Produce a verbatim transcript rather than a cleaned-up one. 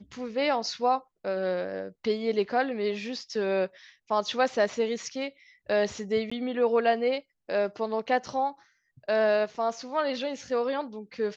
pouvait en soi, heu, payer l'école, mais juste, heu, enfin, tu vois, c'est assez risqué. Heu, c'est des huit mille euros l'année, heu, pendant quatre ans. Heu, enfin, souvent les gens, ils se réorientent donc heu